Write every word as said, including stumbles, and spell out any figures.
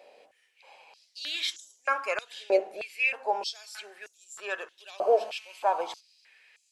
Isto não quer, obviamente, dizer, como já se ouviu dizer por alguns responsáveis